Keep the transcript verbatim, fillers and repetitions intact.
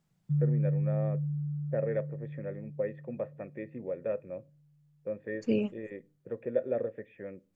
terminar una carrera profesional en un país con bastante desigualdad, ¿no? Entonces, Sí. eh, creo que la, la reflexión